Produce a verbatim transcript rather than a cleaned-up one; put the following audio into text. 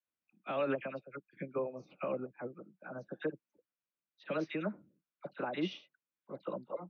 اقول لك انا سافرت فين جوه مصر، اقول لك حاجه. انا سافرت شمال سيناء، رحت العريش، رحت الانطره،